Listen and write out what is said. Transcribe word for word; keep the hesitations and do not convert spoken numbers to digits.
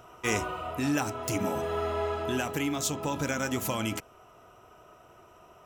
E L'attimo, la prima soap opera radiofonica